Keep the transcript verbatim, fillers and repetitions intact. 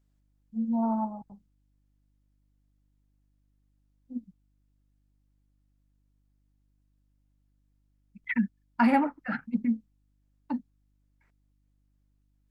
まあ、うん、謝った。